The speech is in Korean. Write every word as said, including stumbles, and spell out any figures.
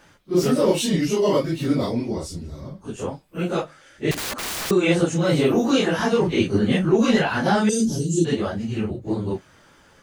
그 쓸데없이 유저가 만든 길은 나오는 것 같습니다. 그렇죠. 그러니까 그에서 중간에 이제 로그인을 하도록 돼 있거든요. 로그인을 안 하면 다른 유저들이 만든 길을 못 보는 거.